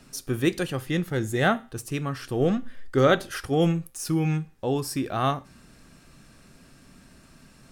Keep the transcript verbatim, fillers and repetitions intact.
Es bewegt euch auf jeden Fall sehr, das Thema Strom. Gehört Strom zum O C R